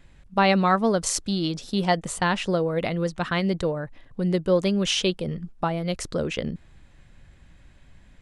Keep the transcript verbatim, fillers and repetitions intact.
By a marvel of speed, he had the sash lowered and was behind the door when the building was shaken by an explosion.